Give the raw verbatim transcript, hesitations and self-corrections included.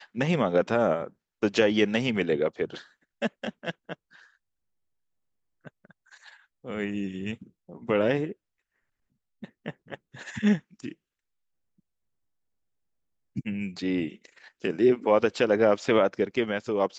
नहीं मांगा था? तो जाइए, नहीं मिलेगा फिर। वही, बड़ा ही। जी। हम्म, जी। चलिए, बहुत अच्छा लगा आपसे बात करके। मैं तो आप